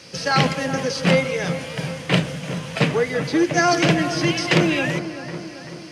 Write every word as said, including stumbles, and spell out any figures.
South end of the stadium, where your two thousand sixteen